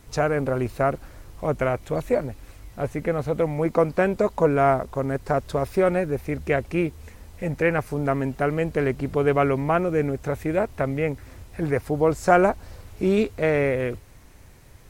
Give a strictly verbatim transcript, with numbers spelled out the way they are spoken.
en realizar otras actuaciones. Así que nosotros muy contentos con, la, con estas actuaciones, decir que aquí entrena fundamentalmente el equipo de balonmano de nuestra ciudad, también el de fútbol sala y eh,